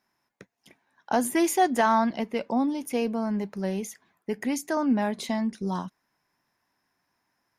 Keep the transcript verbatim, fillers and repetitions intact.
As they sat down at the only table in the place, the crystal merchant laughed.